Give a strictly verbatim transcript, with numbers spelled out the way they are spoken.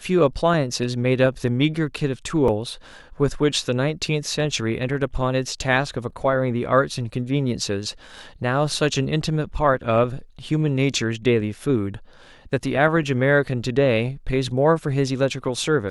Few appliances made up the meager kit of tools with which the nineteenth century entered upon its task of acquiring the arts and conveniences, now such an intimate part of human nature's daily food, that the average American today pays more for his electrical service